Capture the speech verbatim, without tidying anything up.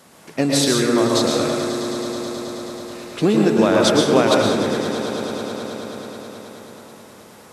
and cerium oxide. Clean the glass with glass cleaner.